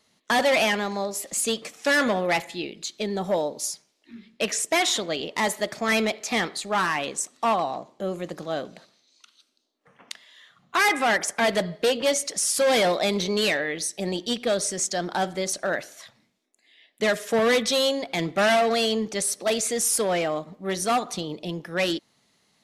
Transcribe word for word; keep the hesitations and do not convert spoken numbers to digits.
Other animals seek thermal refuge in the holes, especially as the climate temps rise all over the globe. Aardvarks are the biggest soil engineers in the ecosystem of this earth. Their foraging and burrowing displaces soil, resulting in great